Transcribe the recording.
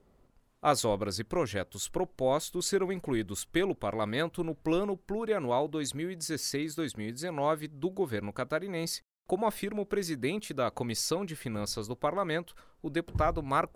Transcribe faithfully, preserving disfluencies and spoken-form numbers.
As obras e projetos propostos serão incluídos pelo Parlamento no Plano Plurianual dois mil e dezesseis a dois mil e dezenove do governo catarinense, como afirma o presidente da Comissão de Finanças do Parlamento, o deputado Marco